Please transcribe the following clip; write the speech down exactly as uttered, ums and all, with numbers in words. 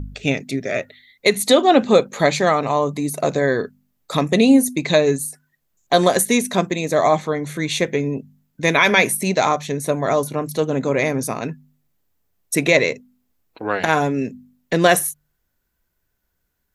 can't do that. It's still going to put pressure on all of these other companies, because unless these companies are offering free shipping, then I might see the option somewhere else, but I'm still going to go to Amazon to get it. Right. Um, unless